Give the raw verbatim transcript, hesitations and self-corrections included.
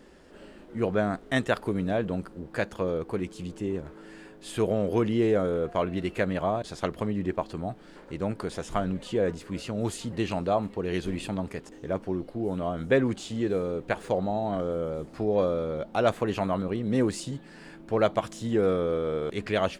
urbain intercommunal, donc où quatre euh, collectivités euh, seront reliées euh, par le biais des caméras. Ça sera le premier du département et donc ça sera un outil à la disposition aussi des gendarmes pour les résolutions d'enquête. Et là pour le coup on aura un bel outil de, performant euh, pour euh, à la fois les gendarmeries mais aussi pour la partie euh, éclairage